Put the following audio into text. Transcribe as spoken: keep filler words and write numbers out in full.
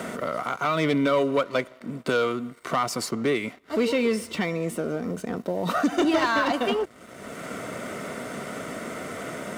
uh, I don't even know what like the process would be. We should use Chinese as an example. Yeah, I think